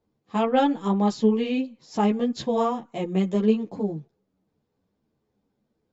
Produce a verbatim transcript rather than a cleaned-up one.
Harun Aminurrashid Simon Chua and Magdalene Khoo